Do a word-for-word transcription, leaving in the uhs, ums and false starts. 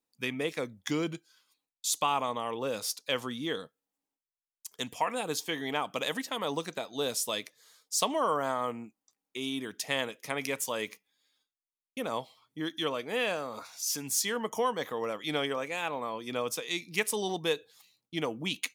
They make a good spot on our list every year. And part of that is figuring out, but every time I look at that list, like somewhere around eight or ten, it kind of gets like, you know, you're you're like, eh, Sincere McCormick or whatever. You know, you're like, I don't know. You know, it's it gets a little bit, you know, weak.